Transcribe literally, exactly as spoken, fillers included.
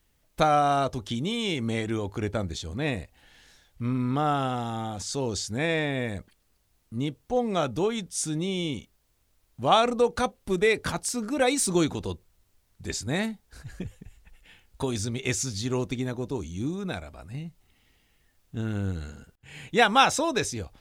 た時にメールをくれたんでしょうね。うん、まあそうですね。日本がドイツにワールドカップで勝つぐらいすごいことですね。小泉 S 次郎的なことを言うならばね。うん。いやまあそうですよ。